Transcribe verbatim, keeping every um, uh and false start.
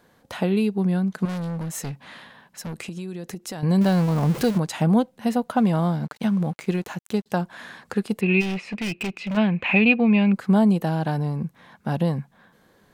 달리 보면 그만인 것을. 그래서 귀 기울여 듣지 않는다는 건 언뜻 뭐 잘못 해석하면 그냥 뭐 귀를 닫겠다 그렇게 들릴 수도 있겠지만 달리 보면 그만이다라는 말은